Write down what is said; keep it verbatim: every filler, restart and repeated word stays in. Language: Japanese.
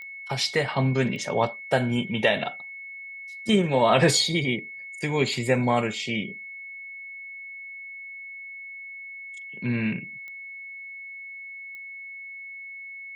足して半分にした割ったにみたいな。シティもあるし、すごい自然もあるし、うん。